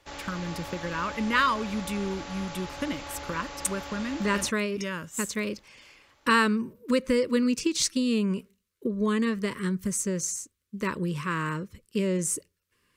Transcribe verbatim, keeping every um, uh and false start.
determined to figure it out. And now you do you do clinics, correct, with women? That's and, right. Yes, that's right. Um, with the when we teach skiing, one of the emphasis that we have is